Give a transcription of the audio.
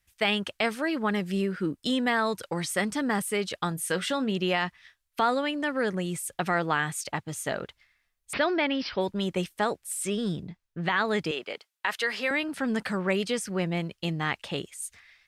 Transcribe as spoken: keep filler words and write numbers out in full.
thank every one of you who emailed or sent a message on social media following the release of our last episode. So many told me they felt seen, validated, after hearing from the courageous women in that case.